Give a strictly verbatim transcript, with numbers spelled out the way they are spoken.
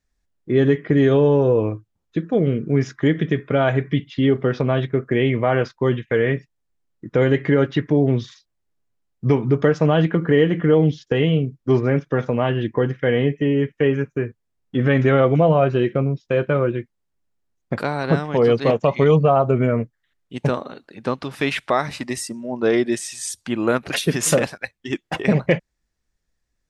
E ele criou tipo um, um script para repetir o personagem que eu criei em várias cores diferentes. Então ele criou tipo uns. Do, do personagem que eu criei, ele criou uns cem duzentos personagens de cor diferente e fez esse. E vendeu em alguma loja aí que eu não sei até hoje qual que Caramba, foi. então Eu tu, só, só foi usado mesmo. então, então tu fez parte desse mundo aí, desses pilantras que fizeram N F T lá.